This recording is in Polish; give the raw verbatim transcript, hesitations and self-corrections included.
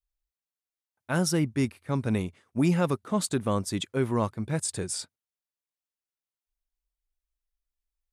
As a big company, we have a cost advantage over our competitors.